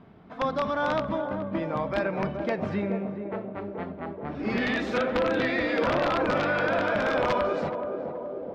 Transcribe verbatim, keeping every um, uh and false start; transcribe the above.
Fotografo vino vermouth και τζιν. Είσαι πολύ ωραίος.